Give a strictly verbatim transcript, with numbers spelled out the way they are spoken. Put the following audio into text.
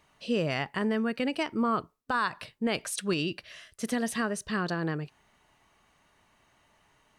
here, and then we're going to get Mark back next week to tell us how this power dynamic